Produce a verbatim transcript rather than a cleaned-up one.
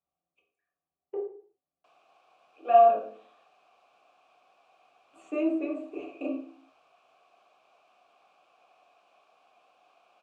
Claro. Sí, sí, sí.